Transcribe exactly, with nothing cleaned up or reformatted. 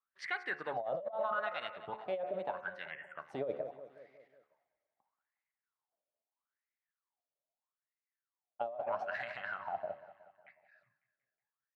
しかっていうとでもあの漫画の中だと僕契約みたいな感じじゃないですか。強いけど。あ、わかりました。